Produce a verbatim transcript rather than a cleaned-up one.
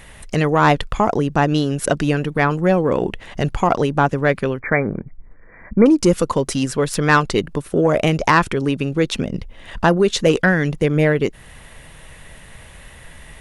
and arrived partly by means of the Underground Railroad and partly by the regular train. Many difficulties were surmounted before and after leaving Richmond, by which they earned their merited